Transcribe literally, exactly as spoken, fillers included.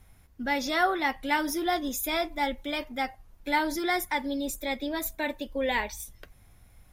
Vegeu la clàusula disset del plec de clàusules administratives particulars.